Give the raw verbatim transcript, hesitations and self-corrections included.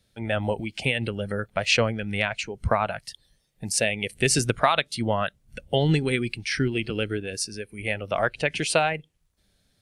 them what we can deliver by showing them the actual product and saying, if this is the product you want, the only way we can truly deliver this is if we handle the architecture side